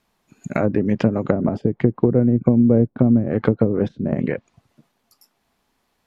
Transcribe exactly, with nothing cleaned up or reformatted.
އަދި މިތަނުގައި މަސައްކަތް ކުރަނީ ކޮން ބައެއް ކަމެއް އެކަކަށްވެސް ނޭނގެ